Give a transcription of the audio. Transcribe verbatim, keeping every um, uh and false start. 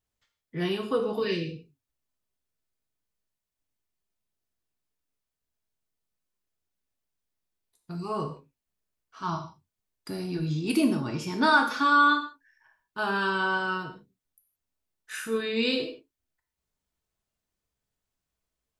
人会不会哦，好，对，有一定的危险。那它呃属于